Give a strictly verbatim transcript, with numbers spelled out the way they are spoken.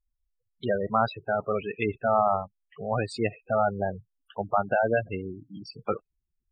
y además estaba estaba como vos decías, estaban la, con pantallas y, y se fueron